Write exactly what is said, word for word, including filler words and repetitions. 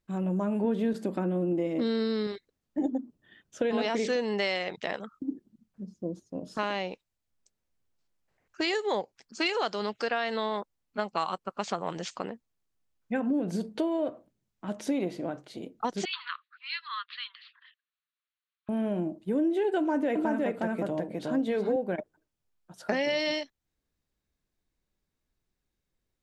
あの、マンゴージュースとか飲んうで、ん。それもうの繰り返し。休んで、みたいな。そうそうそう。はい。冬も、冬はどのくらいの、なんか暖かさなんですかね。いや、もうずっと暑いですよ、あっち。ずっ暑いんだ。冬も暑いんですね。うん、よんじゅうどまではいかまなかっではいかなたけど、かったけど、さんじゅうごぐらい暑かったですね。ええ